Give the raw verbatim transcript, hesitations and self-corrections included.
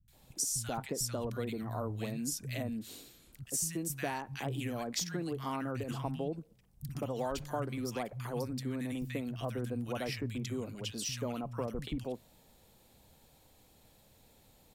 back at celebrating our wins. And since that, I, you know, I'm extremely honored and humbled. But a large part of me was like, I wasn't doing anything other than what I should be doing, which is showing up for other people.